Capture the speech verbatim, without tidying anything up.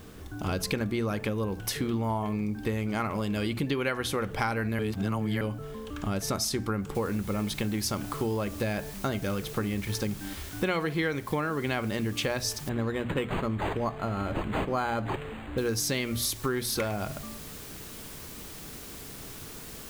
Uh, it's gonna be like a little too long thing. I don't really know. You can do whatever sort of pattern there is. Then you, uh, it's not super important, but I'm just gonna do something cool like that. I think that looks pretty interesting. Then over here in the corner, we're gonna have an ender chest, and then we're gonna take some, uh, some slabs that are the same spruce. Uh,